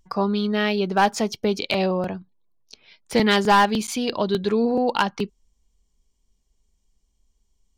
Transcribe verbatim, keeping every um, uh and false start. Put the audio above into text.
komína je dvadsaťpäť eur. Cena závisí od druhu a typu